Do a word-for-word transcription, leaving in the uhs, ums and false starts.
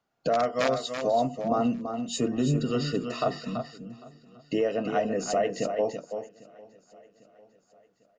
Daraus formt man zylindrische Taschen, deren eine Seite oft